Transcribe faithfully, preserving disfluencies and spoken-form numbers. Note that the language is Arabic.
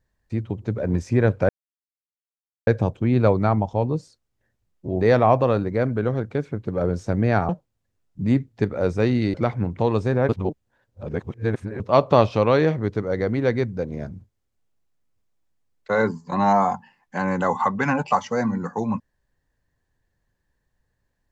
وبتبقى النسيره بتاعتها طويله وناعمه خالص. وهي العضله اللي جنب لوح الكتف بتبقى بنسميها ع- دي بتبقى زي لحم مطوله زي العرق. بتقطع شرايح بتبقى جميله جدا يعني. ممتاز. انا يعني لو حبينا نطلع شويه من اللحوم